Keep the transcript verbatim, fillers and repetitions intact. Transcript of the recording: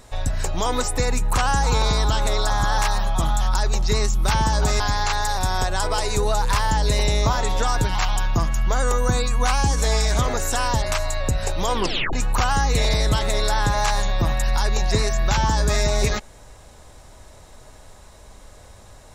Mama steady crying, I can't lie. Uh, I be just vibing. I buy you an island. Body dropping, uh, murder rate rising, homicide. Mama steady crying, I can't lie. Uh, I be just vibing.